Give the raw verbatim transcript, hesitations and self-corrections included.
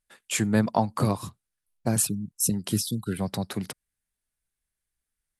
Tu m'aimes encore? Ça, c'est une, c'est une question que j'entends tout le temps.